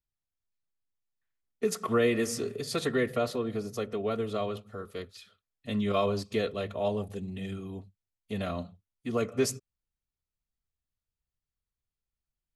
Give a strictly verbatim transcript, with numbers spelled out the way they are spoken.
It's great. It's it's such a great festival because it's like the weather's always perfect and you always get like all of the new, you know, you like this